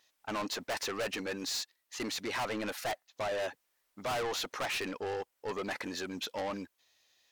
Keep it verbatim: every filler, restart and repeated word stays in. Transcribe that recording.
and onto better regimens seems to be having an effect via viral suppression or other mechanisms on